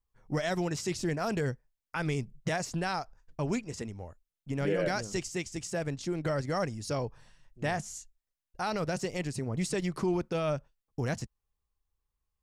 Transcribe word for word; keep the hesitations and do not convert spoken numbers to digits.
where everyone is six three and under, I mean, that's not a weakness anymore. You know, yeah, you don't got yeah. six six, six seven shooting guards guarding you. So that's, I don't know, that's an interesting one. You said you cool with the, oh, that's a